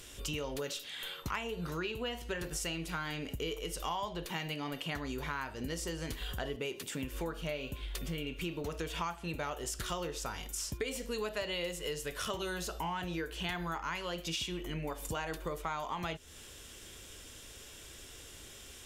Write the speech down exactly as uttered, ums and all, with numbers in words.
deal, which I agree with, but at the same time, it, it's all depending on the camera you have, and this isn't a debate between four K and ten eighty p, but what they're talking about is color science. Basically what that is, is the colors on your camera. I like to shoot in a more flatter profile on my